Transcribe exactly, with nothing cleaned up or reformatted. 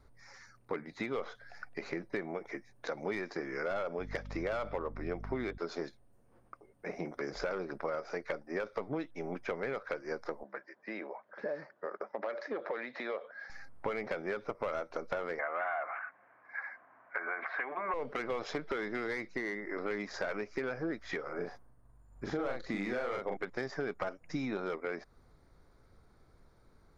políticos es gente muy, que está muy deteriorada, muy castigada por la opinión pública, entonces es impensable que puedan ser candidatos muy y mucho menos candidatos competitivos. Claro. Los partidos políticos ponen candidatos para tratar de ganar. El segundo preconcepto que creo que hay que revisar es que las elecciones es una actividad, una competencia de partidos, de organizaciones.